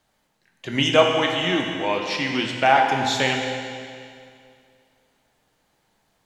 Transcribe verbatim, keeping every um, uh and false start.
to meet up with you while she was back in San